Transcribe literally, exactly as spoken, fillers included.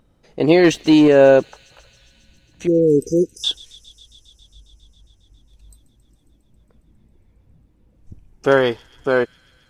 And here's the uh, fuel clips. Very, very